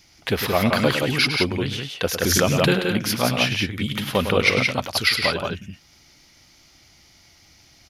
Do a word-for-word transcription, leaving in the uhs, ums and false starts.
Der Frankreich ursprünglich, das gesamte linksrheinische Gebiet von Deutschland abzuspalten.